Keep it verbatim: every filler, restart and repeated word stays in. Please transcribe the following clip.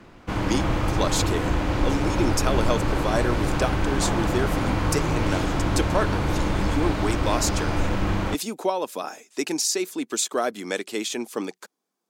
Meet PlushCare, a leading telehealth provider with doctors who are there for you day and night to partner with you in your weight loss journey. If you qualify, they can safely prescribe you medication from the